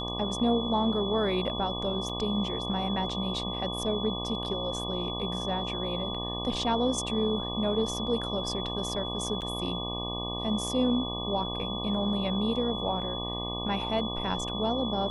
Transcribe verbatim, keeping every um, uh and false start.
I was no longer worried about those dangers my imagination had so ridiculously exaggerated. The shallows drew noticeably closer to the surface of the sea, and soon, walking in only a meter of water, my head passed well above